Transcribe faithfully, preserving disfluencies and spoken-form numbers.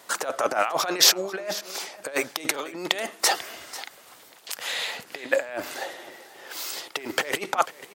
Der hat dann auch eine Schule äh, gegründet, den, äh, den Peripatetos